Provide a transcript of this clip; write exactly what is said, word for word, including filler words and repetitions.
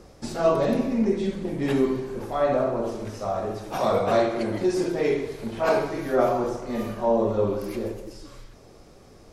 So anything that you can do to find out what's inside, it's fun, right? To anticipate and try to figure out what's in all of those gifts.